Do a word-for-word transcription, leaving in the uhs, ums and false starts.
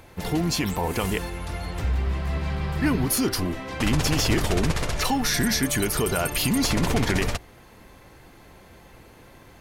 通信保障链。任务自主、临机协同、超实时决策的平行控制链。